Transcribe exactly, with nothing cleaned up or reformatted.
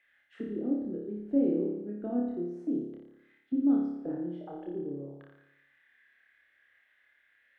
Should he ultimately fail in regard to his seed, he must vanish out of the world.